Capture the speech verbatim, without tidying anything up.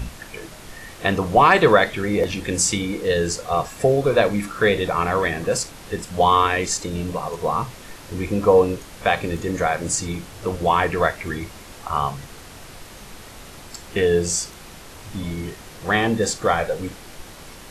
And the Y directory, as you can see, is a folder that we've created on our RAM disk. It's Y, Steam, blah, blah, blah. And we can go in, back into DimDrive and see the Y directory um, is the RAM disk drive that we